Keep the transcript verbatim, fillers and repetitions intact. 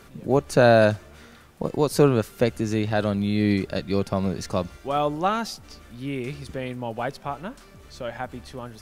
What uh, what what sort of effect has he had on you at your time at this club? Well, last year he's been my weights partner, so happy two hundred